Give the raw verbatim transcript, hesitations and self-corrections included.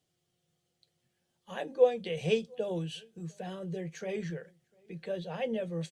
I'm going to hate those who found their treasure, because I never